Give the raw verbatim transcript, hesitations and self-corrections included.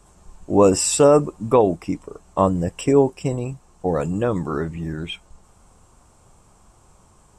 Was sub-goalkeeper on the Kilkenny for a number of years.